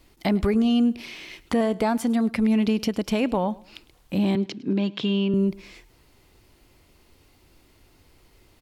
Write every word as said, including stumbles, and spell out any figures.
and bringing the Down syndrome community to the table and making